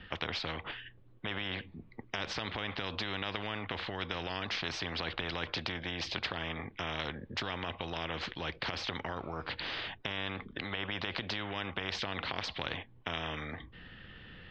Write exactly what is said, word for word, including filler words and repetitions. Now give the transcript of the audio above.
out there. So maybe at some point they'll do another one before the launch. It seems like they like to do these to try and uh, drum up a lot of like custom artwork, and maybe they could do one based on cosplay. Um,